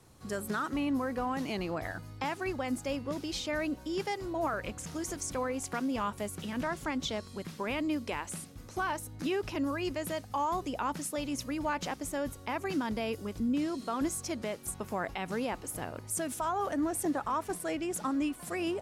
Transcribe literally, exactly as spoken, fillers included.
does not mean we're going anywhere. Every Wednesday, we'll be sharing even more exclusive stories from the office and our friendship with brand new guests. Plus, you can revisit all the Office Ladies Rewatch episodes every Monday with new bonus tidbits before every episode. So follow and listen to Office Ladies on the free